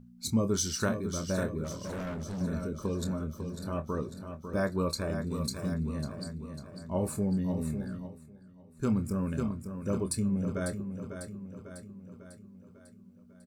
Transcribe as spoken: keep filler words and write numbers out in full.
Smothers distracted by Bagwell. The clothesline from the top rope. Bagwell tagged in, tagged out. All four men in. Pillman thrown out. Double team in the back.